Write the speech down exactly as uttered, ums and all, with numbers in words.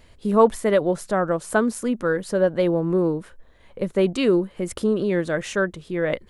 He hopes that it will startle some sleeper so that they will move. If they do, his keen ears are sure to hear it.